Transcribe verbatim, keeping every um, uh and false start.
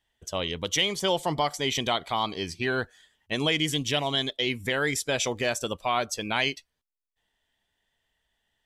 I tell you. But James Hill from Bucs Nation dot com is here. And ladies and gentlemen, a very special guest of the pod tonight.